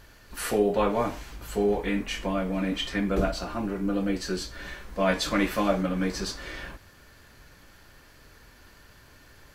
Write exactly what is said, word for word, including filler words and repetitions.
four by one, four inch by one inch timber. That's one hundred millimeters by twenty-five millimeters.